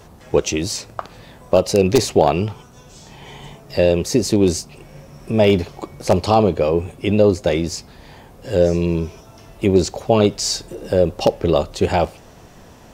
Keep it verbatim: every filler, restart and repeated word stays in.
watches, but um, this one, um, since it was made some time ago, in those days um, it was quite uh, popular to have